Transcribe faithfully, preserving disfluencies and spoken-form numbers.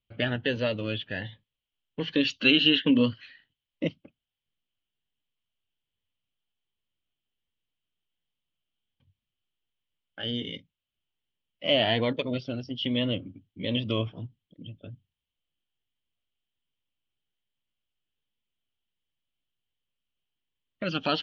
Perna pesada hoje, cara. Eu fiquei uns três dias com dor. Aí, é, aí agora eu tô começando a sentir menos, menos dor, né? Já tô- Cara, eu só faço